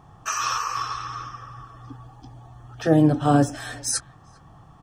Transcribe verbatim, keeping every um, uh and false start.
During the pause,